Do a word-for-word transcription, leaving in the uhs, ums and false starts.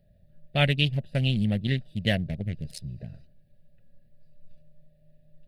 빠르게 협상에 임하기를 기대한다고 밝혔습니다.